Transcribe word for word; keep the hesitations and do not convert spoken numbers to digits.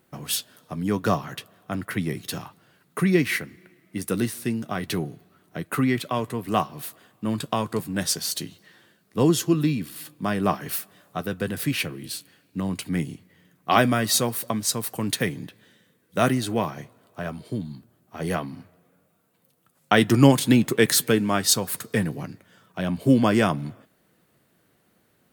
I'm your God and Creator. Creation is the least thing I do. I create out of love, not out of necessity. Those who live my life are the beneficiaries, not me. I myself am self-contained. That is why I am whom I am. I do not need to explain myself to anyone. I am whom I am